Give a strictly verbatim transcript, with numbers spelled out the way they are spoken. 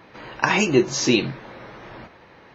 I hated to see him.